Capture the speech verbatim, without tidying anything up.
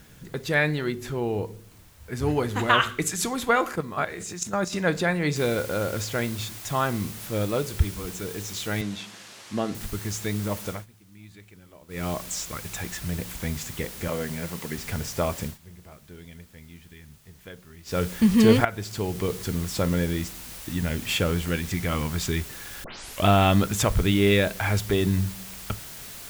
A January tour is always welcome. it's it's always welcome. I, it's it's nice, you know. January's a, a, a strange time for loads of people. It's a it's a strange month because things often, I think, in music and a lot of the arts, like it takes a minute for things to get going, and everybody's kind of starting to think about doing anything. Usually in, in February. So mm-hmm. to have had this tour booked and so many of these, you know, shows ready to go, obviously, um, at the top of the year has been